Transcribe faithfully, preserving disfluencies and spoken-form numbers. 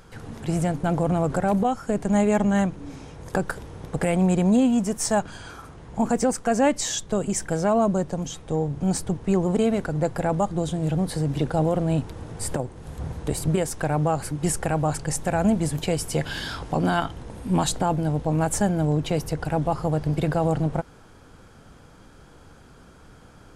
Президент Нагорного Карабаха, это, наверное, как, по крайней мере, мне видится, он хотел сказать, что и сказал об этом, что наступило время, когда Карабах должен вернуться за переговорный стол. То есть без, Карабах, без карабахской стороны, без участия, полномасштабного, полноценного участия Карабаха в этом переговорном процессе.